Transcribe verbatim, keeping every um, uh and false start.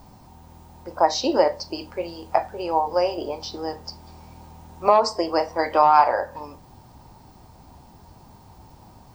because she lived to be pretty a pretty old lady, and she lived mostly with her daughter, whom